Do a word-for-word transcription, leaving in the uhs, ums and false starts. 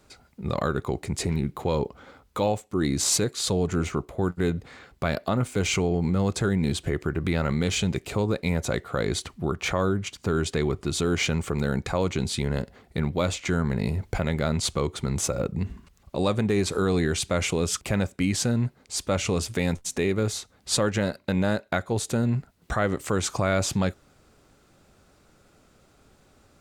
The article continued, quote, Gulf Breeze, six soldiers reported by an unofficial military newspaper to be on a mission to kill the Antichrist were charged Thursday with desertion from their intelligence unit in West Germany, Pentagon spokesman said. Eleven days earlier, Specialist Kenneth Beeson, Specialist Vance Davis, Sergeant Annette Eccleston, Private First Class Mike